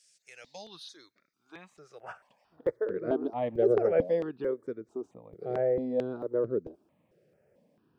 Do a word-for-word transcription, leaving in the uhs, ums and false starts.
in a bowl of soup. This is a lot. I've, I've never heard that. It's one of my favorite jokes, and it's so silly. I, uh, I've never heard that.